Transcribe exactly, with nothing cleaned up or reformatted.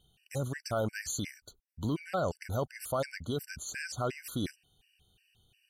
Every time you see it, Blue Nile can help you find a gift that fits how you feel.